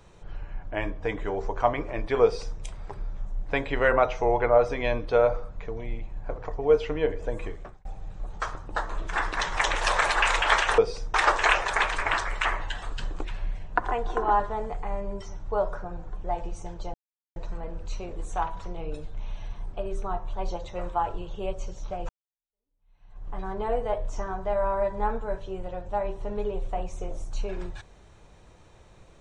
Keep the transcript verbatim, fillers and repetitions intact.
And thank you all for coming. And Dilys, thank you very much for organising, and uh, can we have a couple of words from you? Thank you. Dilys. Thank you, Ivan, and welcome, ladies and gentlemen, to this afternoon. It is my pleasure to invite you here to today's. And I know that um, there are a number of you that are very familiar faces to